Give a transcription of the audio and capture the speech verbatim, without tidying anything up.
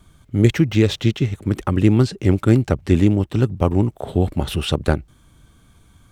مےٚ چھ جی S T چہ حکمت عملی منٛز امکٲنی تبدیلی متعلق بڑوُن خوف محسوس سپدان۔